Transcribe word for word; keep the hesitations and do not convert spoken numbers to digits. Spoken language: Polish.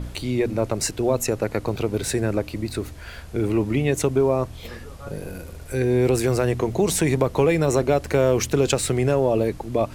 Jedna tam sytuacja taka kontrowersyjna dla kibiców w Lublinie, co była, rozwiązanie konkursu i chyba kolejna zagadka, już tyle czasu minęło, ale Kuba